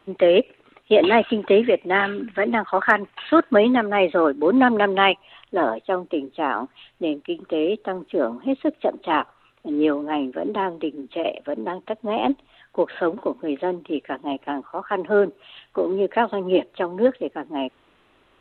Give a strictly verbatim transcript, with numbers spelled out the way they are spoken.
kinh tế. Hiện nay kinh tế Việt Nam vẫn đang khó khăn. Suốt mấy năm nay rồi, bốn năm năm nay là ở trong tình trạng nền kinh tế tăng trưởng hết sức chậm chạp. Nhiều ngành vẫn đang đình trệ, vẫn đang tắc nghẽn. Cuộc sống của người dân thì càng ngày càng khó khăn hơn, cũng như các doanh nghiệp trong nước thì càng ngày